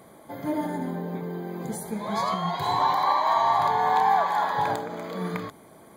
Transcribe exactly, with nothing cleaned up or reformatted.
Terus question.